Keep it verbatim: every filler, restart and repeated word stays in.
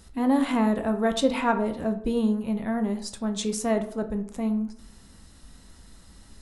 Anna had a wretched habit of being in earnest when she said flippant things.